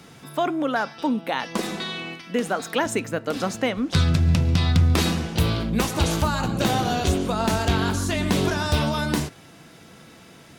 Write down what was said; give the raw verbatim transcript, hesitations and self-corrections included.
Fórmula punt cat. Des dels clàssics de tots els temps... No estàs farta d'esperar sempre...